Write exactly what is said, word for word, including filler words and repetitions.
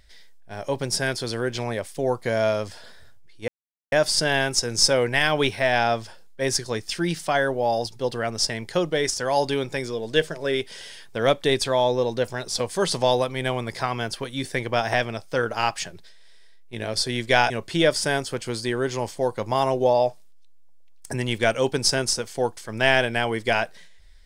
Uh, OPNsense was originally a fork of pfSense, and so now we have basically three firewalls built around the same code base. They're all doing things a little differently. Their updates are all a little different. So first of all, let me know in the comments what you think about having a third option. You know, so you've got, you know, pfSense, which was the original fork of MonoWall, and then you've got OPNsense that forked from that, and now we've got